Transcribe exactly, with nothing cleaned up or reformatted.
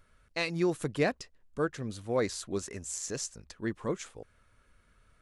And you'll forget? Bertram's voice was insistent, reproachful.